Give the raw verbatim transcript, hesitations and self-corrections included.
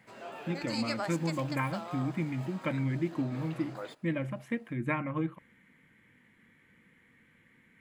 Như kiểu mà chơi môn bóng đá các thứ thì mình cũng cần người đi cùng không chị? Nên là sắp xếp thời gian nó hơi khó.